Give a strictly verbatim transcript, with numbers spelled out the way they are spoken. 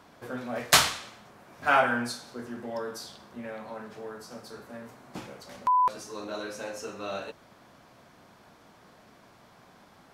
different like patterns with your boards, you know, on your boards, that sort of thing. That's all. Just another sense of uh,